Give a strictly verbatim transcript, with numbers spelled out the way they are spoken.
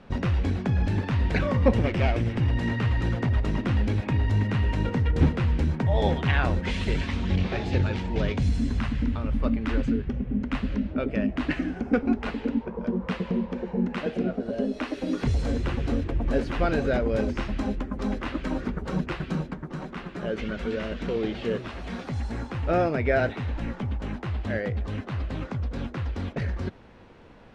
Oh my god. Oh, ow, shit. I just hit my leg on a fucking dresser. Okay. That's enough of that. As fun as that was. That's enough of that. Holy shit. Oh my god. Alright.